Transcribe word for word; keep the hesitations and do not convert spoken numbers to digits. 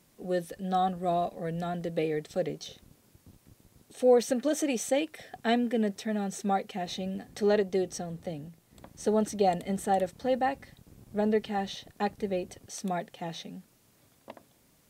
with non-raw or non-debayered footage. For simplicity's sake, I'm going to turn on smart caching to let it do its own thing. So once again, inside of playback, render cache, activate smart caching.